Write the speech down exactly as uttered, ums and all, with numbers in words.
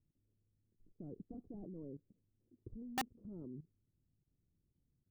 Sorry, fuck that noise. Please come.